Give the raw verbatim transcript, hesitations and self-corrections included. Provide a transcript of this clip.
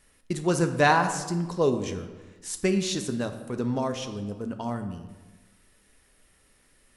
It was a vast enclosure, spacious enough for the marshalling of an army.